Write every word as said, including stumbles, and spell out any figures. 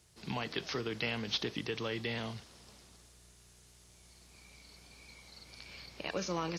Might get further damaged if he did lay down. Yeah, it was the longest